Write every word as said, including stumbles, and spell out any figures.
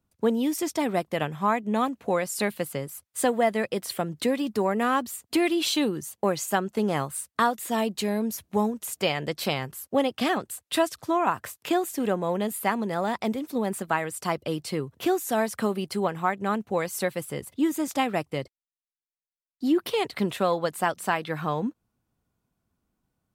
when use is directed on hard, non-porous surfaces. So whether it's from dirty doorknobs, dirty shoes, or something else, outside germs won't stand a chance. When it counts, trust Clorox. Kill Pseudomonas, Salmonella, and influenza virus type A two. Kill SARS-C o V two on hard, non-porous surfaces. Use as directed. You can't control what's outside your home,